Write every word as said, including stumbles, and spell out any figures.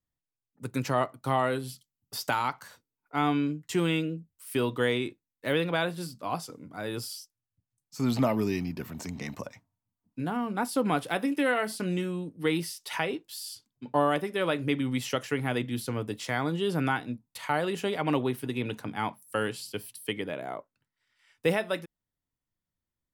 The contra- car's stock um, tuning feel great. Everything about it is just awesome. I just so there's not really any difference in gameplay. No, not so much. I think there are some new race types, or I think they're like maybe restructuring how they do some of the challenges. I'm not entirely sure. I want to wait for the game to come out first to f- figure that out. They had like